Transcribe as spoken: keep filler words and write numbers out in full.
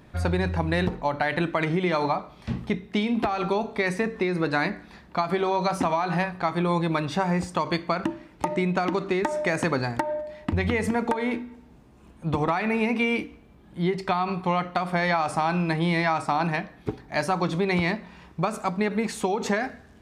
सभी ने थंबनेल और टाइटल पढ़ ही लिया होगा कि तीन ताल को कैसे तेज़ बजाएं। काफ़ी लोगों का सवाल है, काफ़ी लोगों की मंशा है इस टॉपिक पर कि तीन ताल को तेज़ कैसे बजाएं। देखिए, इसमें कोई दोहराई नहीं है कि ये काम थोड़ा टफ़ है या आसान नहीं है या आसान है, ऐसा कुछ भी नहीं है। बस अपनी अपनी सोच है